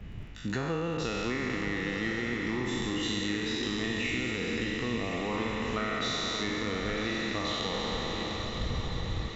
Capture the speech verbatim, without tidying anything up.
Governments have really reduced procedures to make sure that people are wearing flags with a valid passport.